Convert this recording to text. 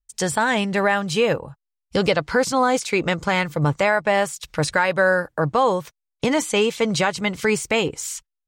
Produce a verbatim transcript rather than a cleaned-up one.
designed around you. You'll get a personalized treatment plan from a therapist, prescriber, or both in a safe and judgment-free space.